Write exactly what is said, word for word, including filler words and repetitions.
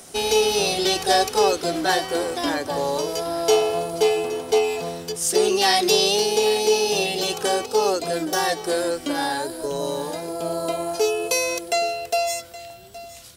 Likako gembato tako Sunyani likako gembato tako